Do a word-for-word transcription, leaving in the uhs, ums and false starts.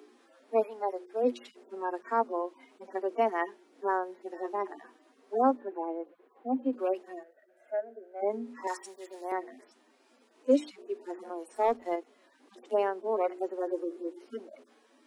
creating that a bridge from Maracaibo and Cartagena down to the Havana. Rail provided plenty break time for seventy men, passengers, and mariners. This ship he presently assaulted to stay on board as the weather was extended.